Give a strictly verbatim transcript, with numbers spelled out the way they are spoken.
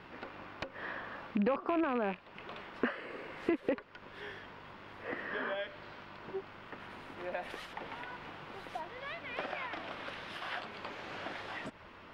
Dokonale. Yeah.